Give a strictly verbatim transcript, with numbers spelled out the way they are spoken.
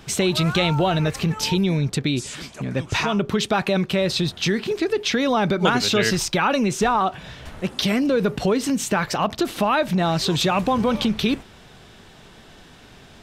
stage in game one, and that's continuing to be, you know, they're trying to push back M K S, just juking through the tree line, but Mastros is scouting this out. Again, though, the poison stacks up to five now, so Xiaobonbon can keep